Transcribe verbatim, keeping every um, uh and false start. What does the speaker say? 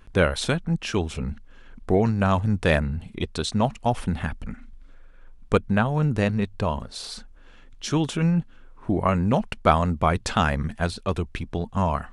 There are certain children, born now and then. It does not often happen, but now and then it does. Children who are not bound by time as other people are.